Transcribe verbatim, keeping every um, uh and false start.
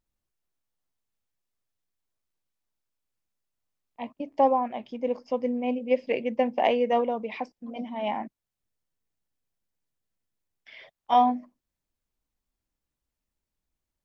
اكيد طبعا، اكيد الاقتصاد المالي بيفرق جدا في اي دولة وبيحسن منها يعني. اه.